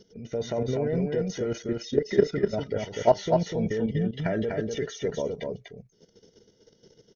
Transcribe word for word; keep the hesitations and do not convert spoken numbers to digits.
Versammlungen der zwölf Bezirke sind nach der Verfassung von Berlin Teil der Bezirksverwaltung.